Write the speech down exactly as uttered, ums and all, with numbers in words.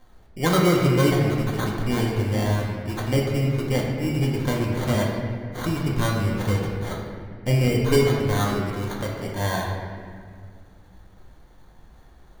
One of those emotions I'm feeling for now is to make things forget even if it's only sad, seizing on the importance, and then approach the value with respect they have.